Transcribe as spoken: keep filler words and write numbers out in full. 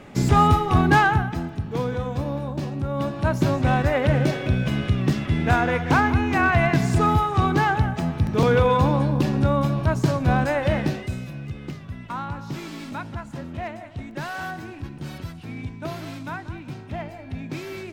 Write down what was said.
そうな土曜の黄昏、誰かに会えそうな土曜の黄昏、足に任せて左、人に混じって右、